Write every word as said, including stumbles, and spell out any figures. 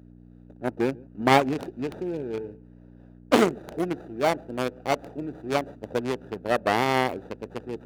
אוקיי? מה, יש סכום מסוים, זאת אומרת, עד סכום מסוים שאתה יכול להיות חברה באה, שאתה צריך להיות